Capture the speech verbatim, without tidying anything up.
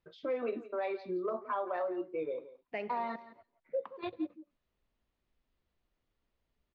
true inspiration. Look how well you're doing. Thank you. Um,